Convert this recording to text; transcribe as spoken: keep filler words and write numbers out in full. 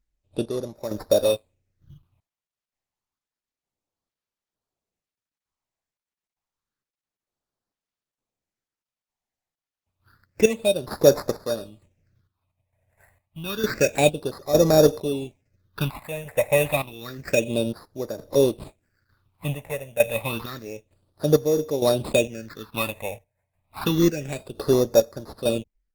the datum points better. Go ahead and sketch the frame. Notice that Abaqus automatically constrains the horizontal line segments with an H, indicating that they're horizontal, and the vertical line segments is vertical. So we don't have to create that constraint.